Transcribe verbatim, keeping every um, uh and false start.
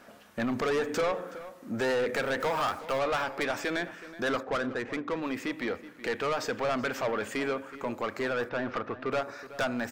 en un proyecto de, que recoja todas las aspiraciones de los cuarenta y cinco municipios, que todas se puedan ver favorecidos con cualquiera de estas infraestructuras tan necesarias.